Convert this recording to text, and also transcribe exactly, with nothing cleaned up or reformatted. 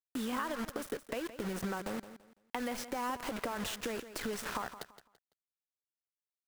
He had implicit faith in his mother, and the stab had gone straight to his heart.